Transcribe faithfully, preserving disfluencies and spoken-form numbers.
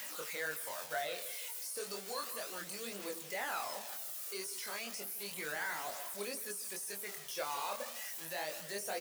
prepared for, right? So the work that we're doing with Dell is trying to figure out what is the specific job that this